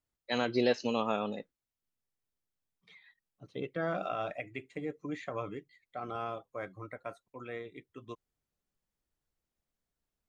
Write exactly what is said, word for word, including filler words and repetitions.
Energy less মনে হয় অনেক। আচ্ছা, এটা আহ, একদিক থেকে খুবই স্বাভাবিক। টানা কয়েক ঘন্টা কাজ করলে একটু